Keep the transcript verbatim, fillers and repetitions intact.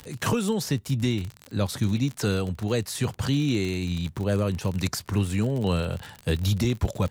creusons cette idée. Lorsque vous dites euh, on pourrait être surpris et il pourrait y avoir une forme d'explosion euh, d'idées, pourquoi